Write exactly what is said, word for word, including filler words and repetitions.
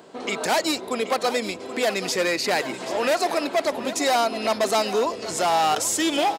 Hitaji kunipata mimi pia ni mshereheshaji. Unaweza kunipata kupitia namba zangu za simu